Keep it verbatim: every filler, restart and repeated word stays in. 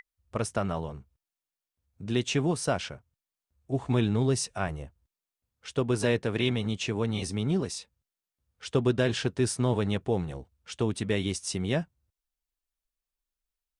— простонал он. «Для чего, Саша?» — ухмыльнулась Аня. «Чтобы за это время ничего не изменилось? Чтобы дальше ты снова не помнил, что у тебя есть семья?»